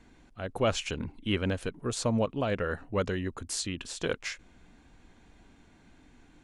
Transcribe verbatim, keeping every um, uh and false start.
I question, even if it were somewhat lighter, whether you could see the stitch.